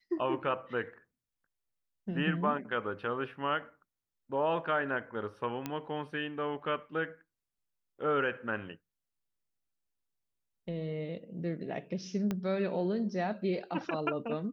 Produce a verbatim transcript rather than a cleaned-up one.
avukatlık, Hı bir hı. bankada çalışmak, doğal kaynakları savunma konseyinde avukatlık, öğretmenlik. Ee, dur bir dakika. Şimdi böyle olunca bir afalladım.